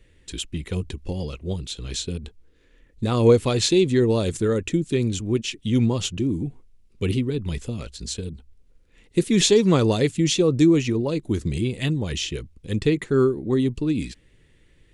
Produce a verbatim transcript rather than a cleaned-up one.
to speak out to Paul at once, and I said, "Now, if I save your life, there are two things which you must do." But he read my thoughts and said, "If you save my life, you shall do as you like with me and my ship, and take her where you please."